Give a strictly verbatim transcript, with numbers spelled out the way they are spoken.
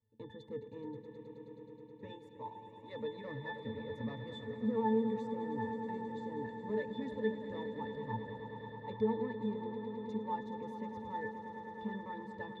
interested in baseball. Yeah, but you don't have to be. It's about history. No, I understand that. I understand that. But I, here's what I don't want to happen. I don't want you to watch like a six-part Ken Burns documentary.